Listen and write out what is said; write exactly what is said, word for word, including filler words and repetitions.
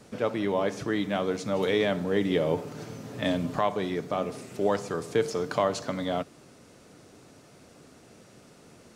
W I three, now there's no A M radio, and probably about a fourth or a fifth of the cars coming out